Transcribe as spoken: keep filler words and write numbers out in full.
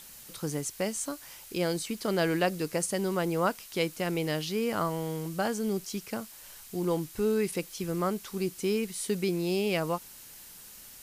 d'autres espèces. Et ensuite, on a le lac de Castelnau-Magnoac qui a été aménagé en base nautique où l'on peut effectivement tout l'été se baigner et avoir